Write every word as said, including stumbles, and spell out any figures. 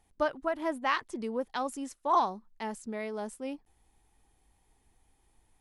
But what has that to do with Elsie's fall? Asked Mary Leslie.